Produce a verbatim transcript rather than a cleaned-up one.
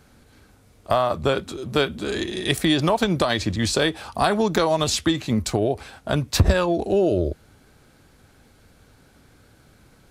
Uh, that, that if he is not indicted, you say, I will go on a speaking tour and tell all.